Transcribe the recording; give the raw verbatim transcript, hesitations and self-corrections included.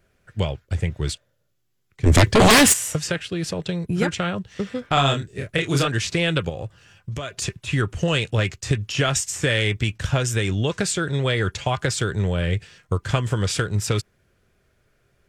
well, I think was convicted yes. of sexually assaulting yep. her child. Mm-hmm. Um, it, it was understandable. But to, to your point, like to just say because they look a certain way or talk a certain way or come from a certain social